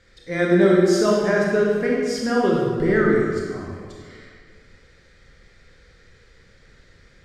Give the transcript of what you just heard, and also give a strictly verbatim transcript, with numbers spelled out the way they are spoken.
And the note itself has the faint smell of berries on it.